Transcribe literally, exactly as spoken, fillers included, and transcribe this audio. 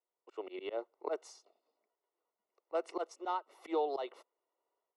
social media. Let's let's let's not feel like